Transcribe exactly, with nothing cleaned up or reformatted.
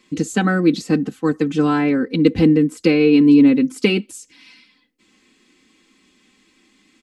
into summer. We just had the fourth of July, or Independence Day in the United States.